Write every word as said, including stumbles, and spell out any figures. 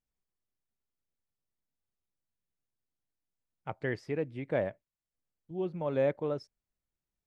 A terceira dica é: duas moléculas